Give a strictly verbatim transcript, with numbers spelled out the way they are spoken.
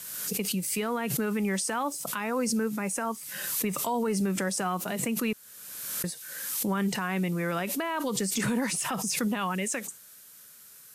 If you feel like moving yourself, I always move myself. We've always moved ourselves. I think we one time and we were like, nah, we'll just do it ourselves from now on. It's like